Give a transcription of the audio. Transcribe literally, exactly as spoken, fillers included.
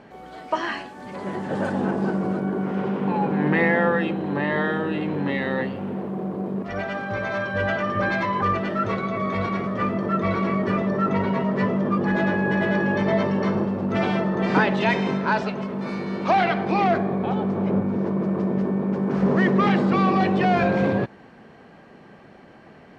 Bye. Mary, Mary, Mary. Hi, Jack. How's it? Hard at port! Huh? Reverse all engines!